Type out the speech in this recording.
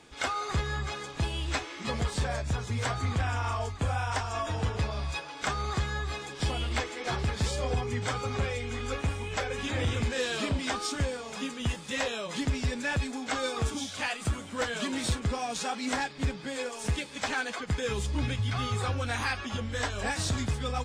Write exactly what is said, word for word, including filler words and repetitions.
No more sad times, be happy now, pal. Trying to make it out this stormy weather lane. We looking for better days. Give me a meal, give me a trill, give me a deal, give me a natty with wheels, two caddies with grills. Give me some cars, I'll be happy to build. Skip the counterfeit bills, screw Mickey D's, I want a happier meal. Actually feel I